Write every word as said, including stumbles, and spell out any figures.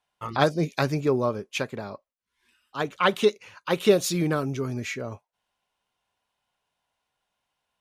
Um, I think I think you'll love it. Check it out. I I can't I can't see you not enjoying the show.